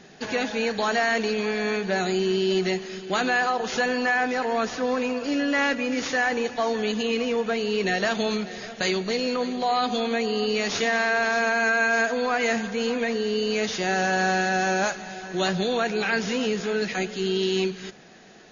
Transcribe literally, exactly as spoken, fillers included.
في ضلال بعيد وما أرسلنا من رسول إلا بلسان قومه ليبين لهم فيضل الله من يشاء ويهدي من يشاء وهو العزيز الحكيم.